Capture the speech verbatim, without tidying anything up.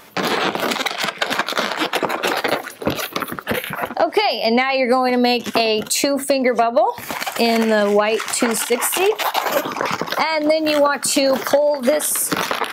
Okay, and now you're going to make a two finger bubble in the white two sixty. And then you want to pull this